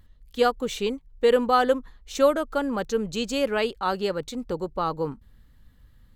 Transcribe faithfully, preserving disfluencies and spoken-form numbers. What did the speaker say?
Kyokushin பெரும்பாலும் Shotokan மற்றும் ஜிஜே-ரை ஆகியவற்றின் தொகுப்பாகும்.